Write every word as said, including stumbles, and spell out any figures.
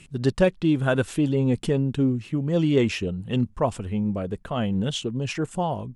The detective had a feeling akin to humiliation in profiting by the kindness of Mister Fogg.